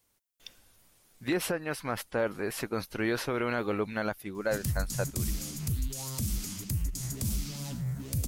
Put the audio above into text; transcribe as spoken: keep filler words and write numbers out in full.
Diez años más tarde se construyó sobre una columna la figura de San Saturio.